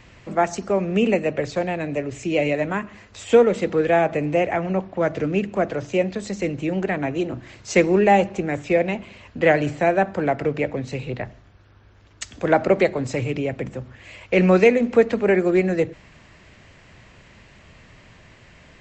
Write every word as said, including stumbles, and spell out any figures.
básicos miles de personas en Andalucía y además solo se podrá atender a unos cuatro mil cuatrocientos sesenta y uno granadinos, según las estimaciones realizadas por la propia consejera, por la propia consejería, perdón. El modelo impuesto por el Gobierno de